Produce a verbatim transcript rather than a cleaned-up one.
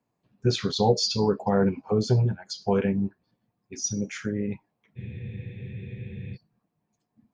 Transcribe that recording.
This result still required imposing and exploiting asymmetry.